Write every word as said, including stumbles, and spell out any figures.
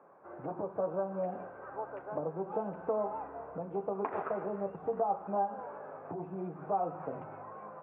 Wyposażenie, bardzo często będzie to wyposażenie przydatne później w walce.